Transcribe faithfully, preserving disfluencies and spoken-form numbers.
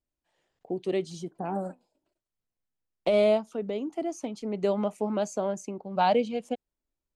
Cultura digital. É, foi bem interessante, me deu uma formação, assim, com várias